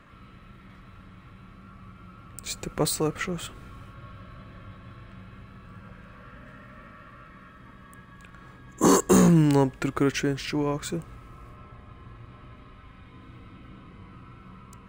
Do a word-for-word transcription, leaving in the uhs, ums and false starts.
Es te paslēpšos. Labi, tur, kurš viens čuvāks, ja.